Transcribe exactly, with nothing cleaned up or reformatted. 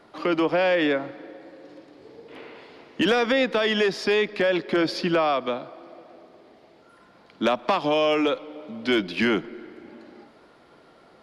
creux d'oreille, il avait à y laisser quelques syllabes. La parole de Dieu.